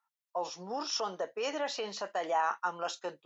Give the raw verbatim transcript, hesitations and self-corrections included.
Els murs són de pedra sense tallar amb les cantonades